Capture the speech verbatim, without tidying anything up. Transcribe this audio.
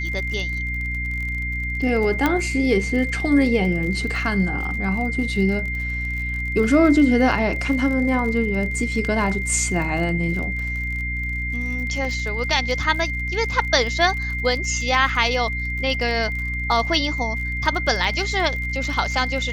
一个电影。对，我当时也是冲着演员去看的，然后就觉得有时候就觉得哎，看他们那样就觉得鸡皮疙瘩就起来了那种。嗯，确实，我感觉他们，因为他本身文琪啊，还有那个呃惠英红，他们本来就是就是好像就是